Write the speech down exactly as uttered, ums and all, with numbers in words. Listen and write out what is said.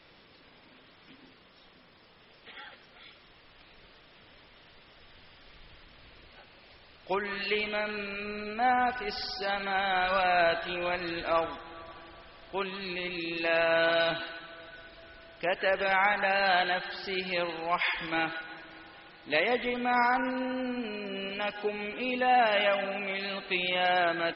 قل لمن ما في السماوات والأرض قل لله كتب على نفسه الرحمة ليجمعنكم إلى يوم القيامة